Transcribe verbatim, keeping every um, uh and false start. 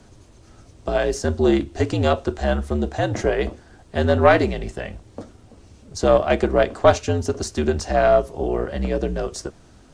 by simply picking up the pen from the pen tray and then writing anything. So I could write questions that the students have or any other notes that